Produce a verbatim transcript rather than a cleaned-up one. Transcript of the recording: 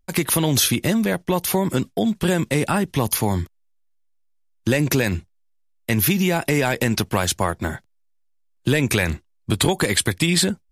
maak ik van ons VMware-platform een on-prem A I-platform. Lenklen, NVIDIA A I Enterprise Partner. Lenklen, betrokken expertise,